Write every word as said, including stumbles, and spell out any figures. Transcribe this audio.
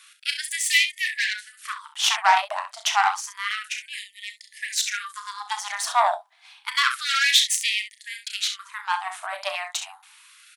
It was decided that Ralph and Philip should ride back to Charleston that afternoon when Uncle Chris drove the little visitors home, and that Flora should stay at the plantation with her mother for a day or two.